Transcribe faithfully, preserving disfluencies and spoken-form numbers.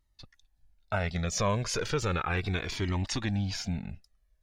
eigene Songs für seine eigene Erfüllung zu genießen.